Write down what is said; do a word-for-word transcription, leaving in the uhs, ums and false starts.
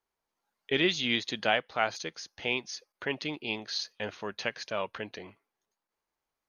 It is used to dye plastics, paints, printing inks and for textile printing.